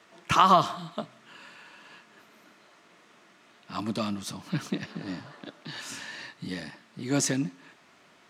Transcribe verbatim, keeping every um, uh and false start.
다 아무도 안 웃어. 예, 이것은